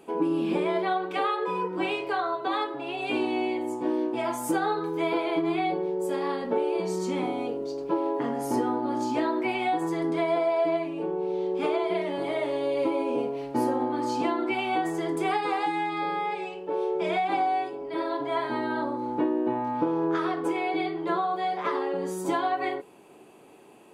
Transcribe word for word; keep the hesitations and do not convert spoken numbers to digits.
Me head on got me weak on my knees. Yeah, something inside me's changed. I was so much younger yesterday. Hey, so much younger yesterday. Hey, now, now, I didn't know that I was starving.